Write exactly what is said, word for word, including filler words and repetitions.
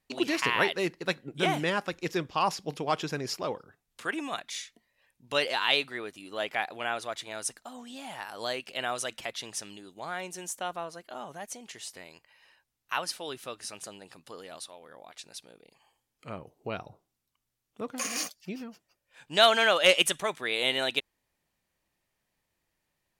equidistant, right? They, like the yeah. math, like it's impossible to watch this any slower. Pretty much. But I agree with you. Like I, when I was watching it, I was like, oh yeah, like, and I was like catching some new lines and stuff. I was like, oh, that's interesting. I was fully focused on something completely else while we were watching this movie. Oh well, okay, you know. No, no, no. It, it's appropriate, and like. It,